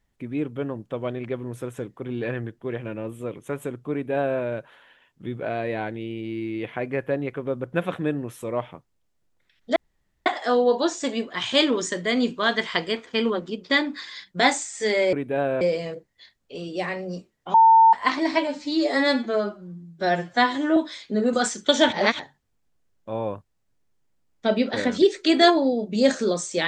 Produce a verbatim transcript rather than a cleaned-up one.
كبير بينهم طبعا. اللي جاب المسلسل الكوري للانمي الكوري؟ احنا هنهزر؟ المسلسل الكوري ده بيبقى يعني حاجة تانية كده، بتنفخ منه الصراحة. لا هو بص بيبقى حلو صدقني، في بعض الحاجات حلوة جدا. بس الكوري ده يعني احلى حاجة فيه انا ب- برتاح له انه بيبقى ستاشر حلقة، اه فبيبقى فعلا. خفيف كده وبيخلص يعني.